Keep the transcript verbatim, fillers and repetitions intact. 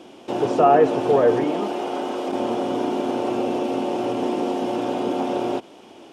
the size before I ream.